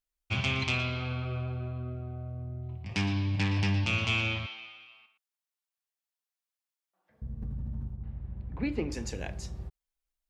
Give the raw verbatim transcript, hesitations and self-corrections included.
Greetings, Internet.